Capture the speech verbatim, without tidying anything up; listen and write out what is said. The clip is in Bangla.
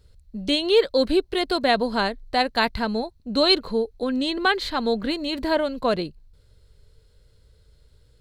ডিঙির অভিপ্রেত ব্যবহার তার কাঠামো, দৈর্ঘ্য ও নির্মাণ সামগ্রী নির্ধারণ করে।